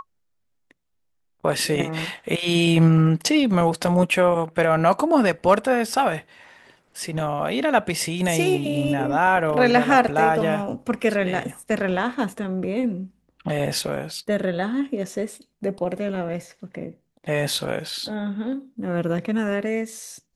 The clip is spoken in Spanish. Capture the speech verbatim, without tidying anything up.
Pues sí. Mm, Y mm, sí, me gusta mucho, pero no como deporte, ¿sabes? Sino ir a la piscina y, y sí, nadar o ir a la relajarte, playa. como porque rela- Sí, te relajas también. eso es, Te relajas y haces deporte a la vez, porque, eso es. ajá, la verdad que nadar es